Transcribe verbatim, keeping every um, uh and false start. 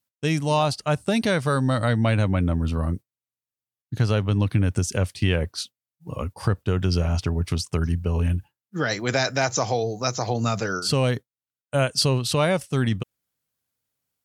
They lost. I think if I remember, I might have my numbers wrong because I've been looking at this F T X uh, crypto disaster, which was thirty billion. Right. With that, that's a whole, that's a whole nother. So I, uh, so, so I have thirty billion.